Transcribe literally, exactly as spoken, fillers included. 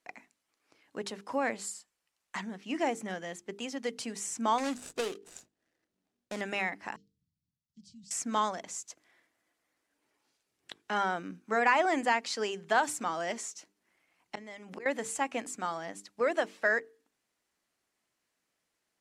which of course, I don't know if you guys know this, but these are the two smallest states in America. The two smallest. Um, Rhode Island's actually the smallest, and then we're the second smallest. We're the first.